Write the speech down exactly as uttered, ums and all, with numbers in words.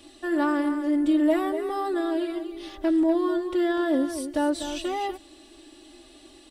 Allein sind die Lämmerlein, der Mond, der ist das Chef.